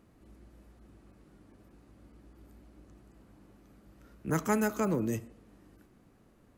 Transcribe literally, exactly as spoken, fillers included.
なかなかのね